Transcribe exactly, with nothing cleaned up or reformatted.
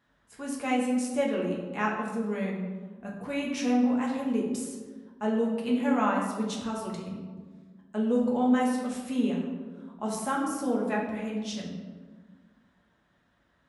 was gazing steadily out of the room, a queer tremble at her lips, a look in her eyes which puzzled him, a look almost of fear, of some sort of apprehension.